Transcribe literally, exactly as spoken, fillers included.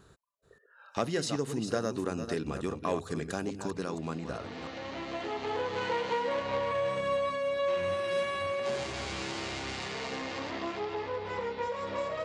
Había sido fundada durante el mayor auge mecánico de la humanidad.